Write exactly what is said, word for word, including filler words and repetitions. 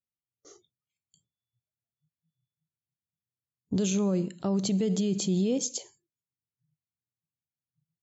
Джой, а у тебя дети есть?